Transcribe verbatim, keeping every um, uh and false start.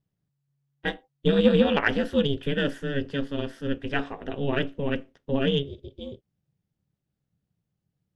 哎，有有有哪些书你觉得是就说是比较好的？我我我